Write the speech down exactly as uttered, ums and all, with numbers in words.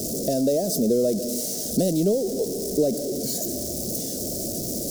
And they asked me, they were like, man, you know, like,